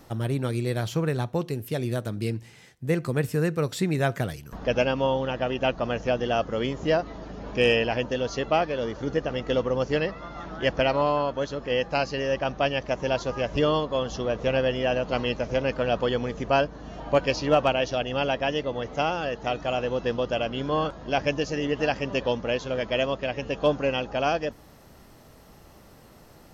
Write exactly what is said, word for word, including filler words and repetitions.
a Marino Aguilera sobre la potencialidad también del comercio de proximidad alcalaíno. Que tenemos una capital comercial de la provincia, que la gente lo sepa, que lo disfrute, también que lo promocione, y esperamos pues eso, que esta serie de campañas que hace la asociación con subvenciones venidas de otras administraciones, con el apoyo municipal, pues que sirva para eso, animar la calle como está, está Alcalá de bote en bote ahora mismo, la gente se divierte y la gente compra, eso es lo que queremos, que la gente compre en Alcalá. Que